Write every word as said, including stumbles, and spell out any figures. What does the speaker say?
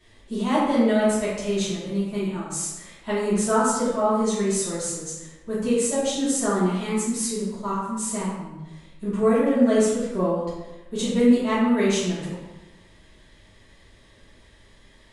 He had then no expectation of anything else, having exhausted all his resources, with the exception of selling a handsome suit of cloth and satin, embroidered and laced with gold, which had been the admiration of the